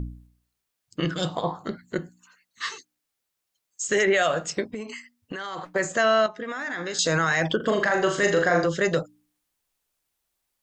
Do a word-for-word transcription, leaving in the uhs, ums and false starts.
No, stereotipi. No, questa primavera invece no, è tutto un caldo freddo, caldo freddo.